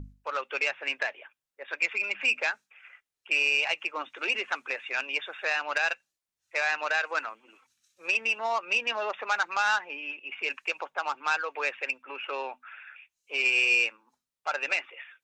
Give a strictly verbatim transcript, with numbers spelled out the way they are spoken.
por la autoridad sanitaria. ¿Eso qué significa? Que hay que construir esa ampliación y eso se va a demorar, se va a demorar, bueno, mínimo mínimo dos semanas más y, y si el tiempo está más malo puede ser incluso eh, un par de meses.